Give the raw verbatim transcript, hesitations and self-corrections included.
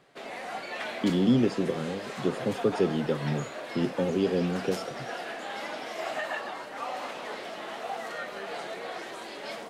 Il lit les ouvrages de François-Xavier Darmon et Henri-Raymond Casgratte.